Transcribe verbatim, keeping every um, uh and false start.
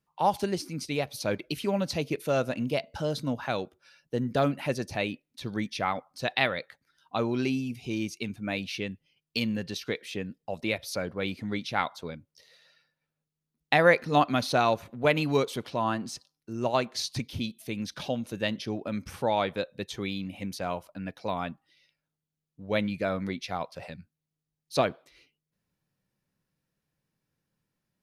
After listening to the episode, if you want to take it further and get personal help, then don't hesitate to reach out to Eric. I will leave his information in the description of the episode where you can reach out to him. Eric, like myself, when he works with clients, likes to keep things confidential and private between himself and the client when you go and reach out to him. So